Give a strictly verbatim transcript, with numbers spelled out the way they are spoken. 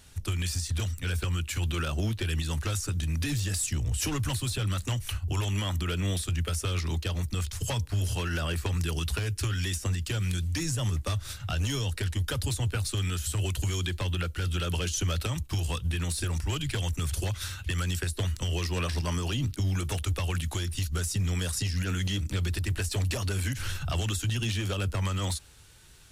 nécessitant la fermeture de la route et la mise en place d'une déviation. Sur le plan social maintenant, au lendemain de l'annonce du passage au quarante-neuf trois pour la réforme des retraites, les syndicats ne désarment pas. À Niort, quelques quatre cents personnes se sont retrouvées au départ de la place de la Brèche ce matin pour dénoncer l'emploi du quarante-neuf trois. Les manifestants ont rejoint la gendarmerie où le porte-parole du collectif Bassine Non Merci, Julien Leguet, avait été placé en garde à vue avant de se diriger vers la permanence.